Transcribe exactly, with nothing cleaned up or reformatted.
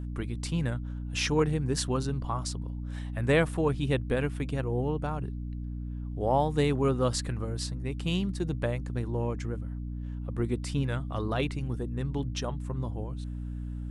Brigitina assured him this was impossible, and therefore he had better forget all about it. While they were thus conversing, they came to the bank of a large river. Abrigatina, alighting with a nimble jump from the horse,